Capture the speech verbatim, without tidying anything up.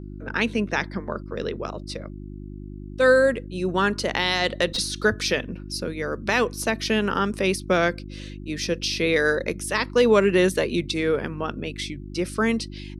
I think that can work really well too. Third, you want to add a description. So your About section on Facebook, you should share exactly what it is that you do and what makes you different